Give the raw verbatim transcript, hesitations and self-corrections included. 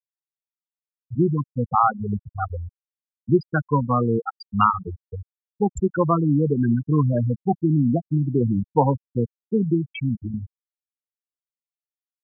Vydotkové stavy. Vyskakovali a smáli se. Pokřikovali jeden na druhého pokyny, jak někdo jí pohostit, kudy či